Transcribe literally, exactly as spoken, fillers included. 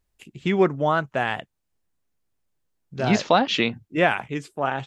he would want that. that he's flashy. Yeah, he's flash.